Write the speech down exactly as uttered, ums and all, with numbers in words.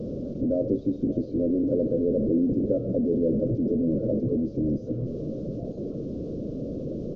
Datosi successivamente alla carriera politica, aderì al Partito Democratico di Sinistra.